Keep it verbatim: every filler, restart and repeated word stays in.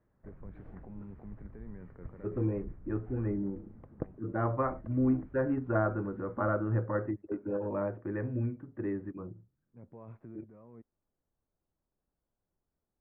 Assim, como, como entretenimento, cara. cara. Eu também, eu também. Eu dava muita risada, mano. A parada do repórter doidão lá, tipo, ele é muito treze, mano. Repórter doidão.